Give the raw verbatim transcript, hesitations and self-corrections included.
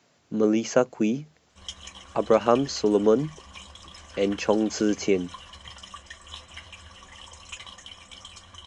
Melissa Kwee, Abraham Solomon, and Chong Tze Chien.